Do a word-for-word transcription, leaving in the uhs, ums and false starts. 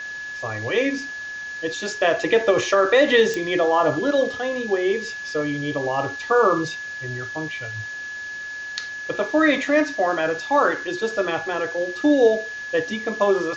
sine waves. It's just that to get those sharp edges, you need a lot of little tiny waves, so you need a lot of terms in your function. But the Fourier transform at its heart is just a mathematical tool that decomposes a